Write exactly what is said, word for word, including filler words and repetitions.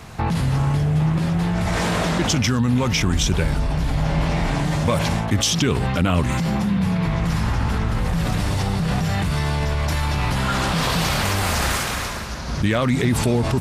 It's a German luxury sedan, but it's still an Audi. The Audi A four